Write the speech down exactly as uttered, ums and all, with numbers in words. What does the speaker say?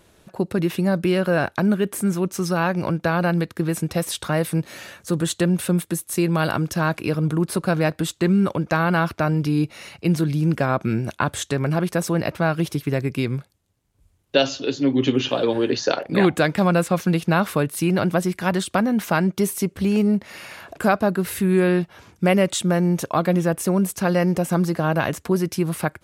Kuppe die Fingerbeere anritzen sozusagen und da dann mit gewissen Teststreifen so bestimmt fünf bis zehn Mal am Tag ihren Blutzuckerwert bestimmen und danach dann die Insulingaben abstimmen. Habe ich das so in etwa richtig wiedergegeben? Das ist eine gute Beschreibung, würde ich sagen. Gut, ja. Dann kann man das hoffentlich nachvollziehen. Und was ich gerade spannend fand, Disziplin, Körpergefühl, Management, Organisationstalent, das haben Sie gerade als positive Faktoren